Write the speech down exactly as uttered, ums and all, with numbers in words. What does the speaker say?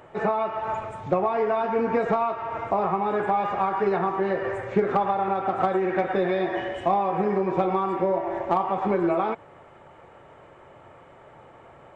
साथ दवा इलाज उनके साथ और हमारे पास आके यहाँ पे फिरका वाराना तकारीर करते हैं और हिंदू मुसलमान को आपस में लड़ाने